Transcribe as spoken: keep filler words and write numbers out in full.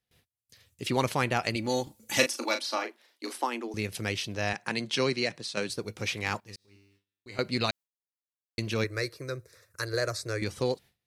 If you want to find out any more, head to the website. You'll find all the information there, and enjoy the episodes that we're pushing out this week. We hope you like, enjoyed making them, and let us know your thoughts.